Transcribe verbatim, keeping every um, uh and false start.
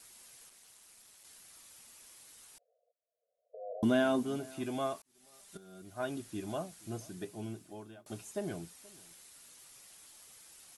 Onay aldığın firma e, hangi firma? Nasıl? Be- Onun orada yapmak istemiyor musun?